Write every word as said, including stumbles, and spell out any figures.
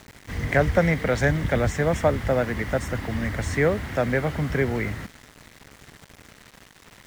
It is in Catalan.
Cal tenir present que la seva falta d'habilitats de comunicació també va contribuir.